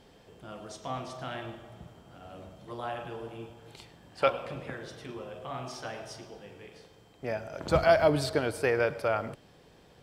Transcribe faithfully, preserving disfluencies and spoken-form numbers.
uh, response time, uh, reliability, so how it compares to an on-site S Q L database. Yeah, so I, I was just going to say that um,